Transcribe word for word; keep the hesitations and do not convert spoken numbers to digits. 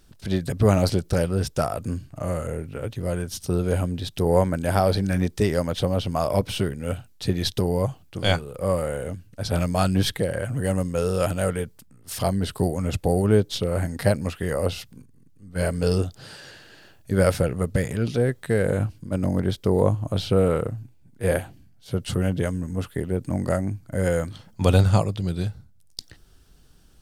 fordi der blev han også lidt drillet i starten, og, og de var lidt stride ved ham, de store, men jeg har også en eller anden idé om, at Thomas er så meget opsøgende til de store, du ja. ved, og øh, altså han er meget nysgerrig, han vil gerne være med, og han er jo lidt fremme i skoene sprogligt, så han kan måske også være med, i hvert fald verbalt, ikke, med nogle af de store, og så, ja, så tryner de om måske lidt nogle gange. Hvordan har du det med det?